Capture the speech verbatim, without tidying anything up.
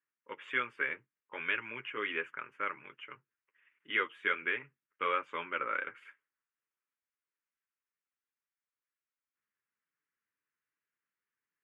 Opción C, comer mucho y descansar mucho. Y opción D, todas son verdaderas.